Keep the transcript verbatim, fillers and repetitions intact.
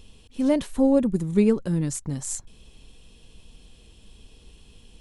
He leant forward with real earnestness.